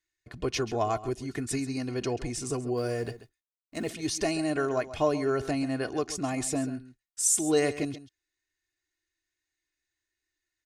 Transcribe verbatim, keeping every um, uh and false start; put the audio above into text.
butcher block with, you can see the individual pieces of wood. And if you stain it or like polyurethane it, it looks nice and slick and